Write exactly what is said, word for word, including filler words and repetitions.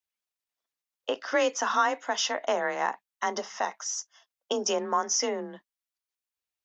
It creates a high-pressure area and affects Indian monsoon.